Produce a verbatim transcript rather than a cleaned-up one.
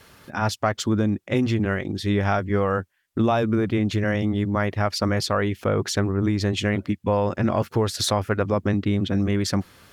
aspects within engineering. So you have your reliability engineering, you might have some S R E folks, some release engineering people, and of course the software development teams and maybe some